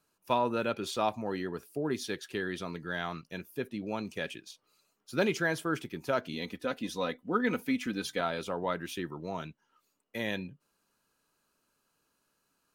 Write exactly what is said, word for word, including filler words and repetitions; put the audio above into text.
Followed that up his sophomore year with forty-six carries on the ground and fifty-one catches. So then he transfers to Kentucky, and Kentucky's like, we're going to feature this guy as our wide receiver one. And